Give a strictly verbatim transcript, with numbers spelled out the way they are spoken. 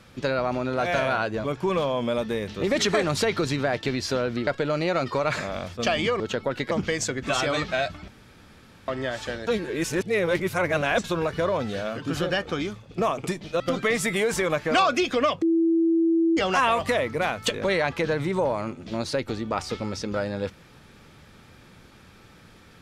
Eravamo nell'alta eh, radio. Qualcuno me l'ha detto. Invece sì. Poi non sei così vecchio visto dal vivo. Capello nero ancora. Ah, cioè io c'è qualche non penso che tu Dai, sia un... eh. Cioè, perché fare canale sono una carogna. Cosa ho detto io? No, ti, tu pensi che io sia una carogna? No, dico no. È una ah, ok, grazie. Cioè, poi anche dal vivo non sei così basso come sembravi nelle